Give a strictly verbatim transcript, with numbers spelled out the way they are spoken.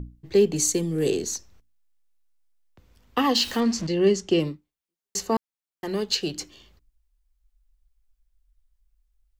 play the same race. Ash counts the race game. His father cannot cheat.